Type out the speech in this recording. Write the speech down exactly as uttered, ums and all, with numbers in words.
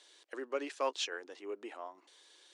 Everybody felt sure that he would be hung.